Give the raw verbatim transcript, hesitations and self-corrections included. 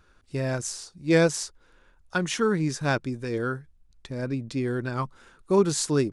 Yes, yes, I'm sure he's happy there. Daddy dear, now go to sleep.